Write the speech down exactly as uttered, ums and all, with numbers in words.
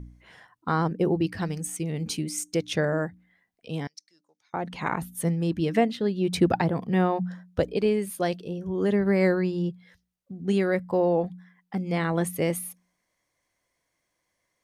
Um, it will be coming soon to Stitcher and Google Podcasts and maybe eventually YouTube. I don't know, but it is like a literary, lyrical analysis